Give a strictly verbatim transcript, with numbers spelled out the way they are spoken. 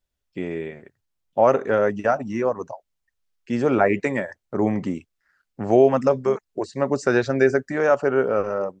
कि और अ, यार ये और बताओ कि जो लाइटिंग है रूम की, वो मतलब उसमें कुछ सजेशन दे सकती हो, या फिर